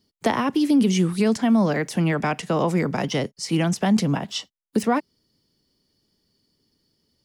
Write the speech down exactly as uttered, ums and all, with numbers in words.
The app even gives you real-time alerts when you're about to go over your budget so you don't spend too much. With Rocket